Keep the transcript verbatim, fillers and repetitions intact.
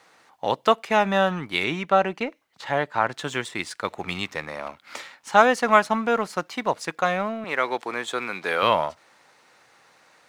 어떻게 하면 예의 바르게 잘 가르쳐 줄 수 있을까 고민이 되네요. 사회생활 선배로서 팁 없을까요? 이라고 보내주셨는데요.